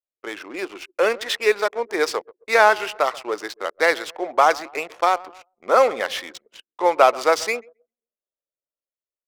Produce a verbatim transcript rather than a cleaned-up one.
prejuízos antes que eles aconteçam e a ajustar suas estratégias com base em fatos, não em achismos. Com dados assim,